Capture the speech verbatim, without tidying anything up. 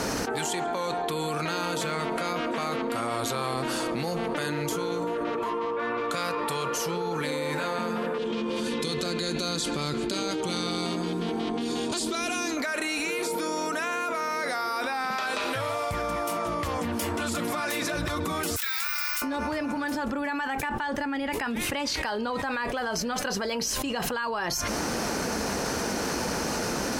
Io si può tornar ja cap a casa, m'ho penso que tot s'oblida, tot aquest espectacle, esperant que riguis d'una vegada. No, no sóc feliç al teu costat. No podem començar el programa de cap altra manera que amb Fresca, el nou temacle dels nostres ballencs Figaflaues.